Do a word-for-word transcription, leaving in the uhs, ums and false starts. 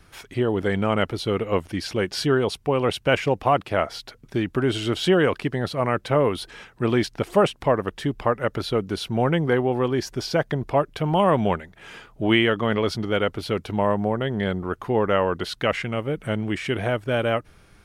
here with a non-episode of the Slate Serial Spoiler Special podcast. The producers of Serial, keeping us on our toes, released the first part of a two-part episode this morning. They will release the second part tomorrow morning. We are going to listen to that episode tomorrow morning and record our discussion of it, and we should have that out